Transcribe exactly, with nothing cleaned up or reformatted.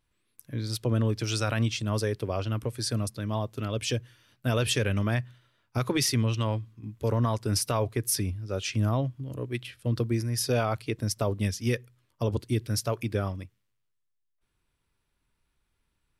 Spomenuli to, že v zahraničí naozaj je to vážená profesia, nás to nemala to najlepšie, najlepšie renomé. Ako by si možno porovnal ten stav, keď si začínal robiť v tomto biznise a aký je ten stav dnes? Je, alebo je ten stav ideálny?